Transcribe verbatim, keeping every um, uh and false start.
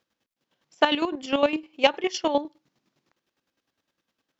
салют джой я пришел